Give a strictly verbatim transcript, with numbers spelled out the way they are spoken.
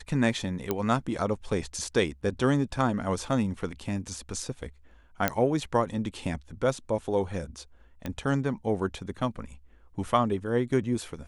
connection, it will not be out of place to state that during the time I was hunting for the Kansas Pacific, I always brought into camp the best buffalo heads and turned them over to the company, who found a very good use for them.